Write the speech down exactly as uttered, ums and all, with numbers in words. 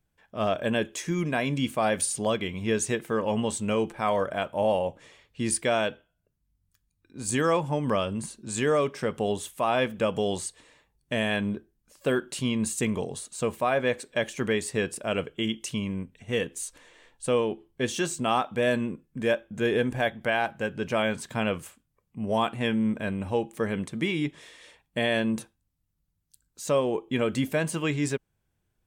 Uh, and a two ninety-five slugging. He has hit for almost no power at all. He's got zero home runs, zero triples, five doubles, and thirteen singles. So five ex- extra base hits out of eighteen hits. So it's just not been the, the impact bat that the Giants kind of want him and hope for him to be. And so, you know, defensively, he's